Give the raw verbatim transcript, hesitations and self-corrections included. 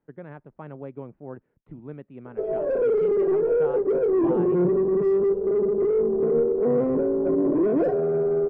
they're going to have to find a way going forward to limit the amount of shots. They can't get outshot by...